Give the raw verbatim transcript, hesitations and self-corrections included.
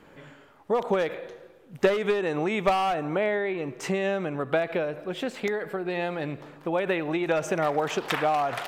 Real quick, David and Levi and Mary and Tim and Rebecca, let's just hear it for them and the way they lead us in our worship to God.